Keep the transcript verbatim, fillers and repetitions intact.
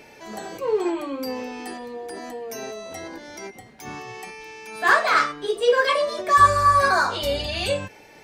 そうだ、いちご狩りに行こう。えー